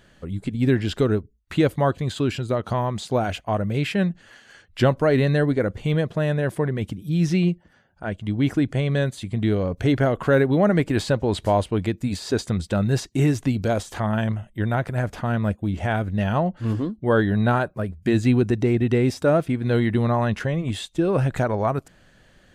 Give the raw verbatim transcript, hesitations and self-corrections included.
You could either just go to pfmarketingsolutions.com slash automation, jump right in there. We got a payment plan there for you to make it easy. Uh, you can do weekly payments. You can do a PayPal credit. We want to make it as simple as possible to get these systems done. This is the best time. You're not going to have time like we have now, mm-hmm. where you're not like busy with the day-to-day stuff. Even though you're doing online training, you still have got a lot of